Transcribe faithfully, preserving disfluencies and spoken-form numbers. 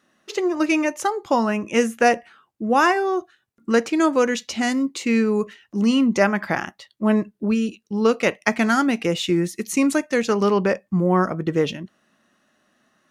Interesting looking at some polling is that while Latino voters tend to lean Democrat, when we look at economic issues, it seems like there's a little bit more of a division.